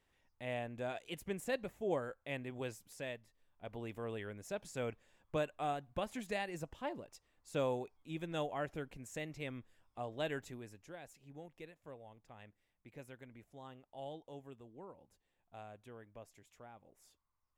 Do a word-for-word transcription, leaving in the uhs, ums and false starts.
And uh, it's been said before, and it was said, I believe, earlier in this episode, but uh, Buster's dad is a pilot. So even though Arthur can send him a letter to his address, he won't get it for a long time because they're going to be flying all over the world uh, during Buster's travels.